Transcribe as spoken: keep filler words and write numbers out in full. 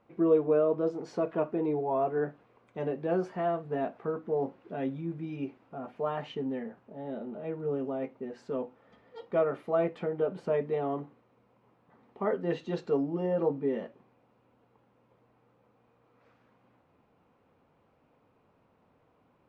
really well, doesn't suck up any water, and it does have that purple uh, U V uh, flash in there, and I really like this. So got our fly turned upside down. Part this just a little bit.